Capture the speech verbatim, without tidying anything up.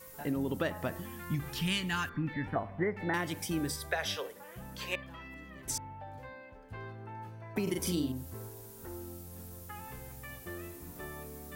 in a little bit, but you cannot beat yourself. This Magic team especially can't be the team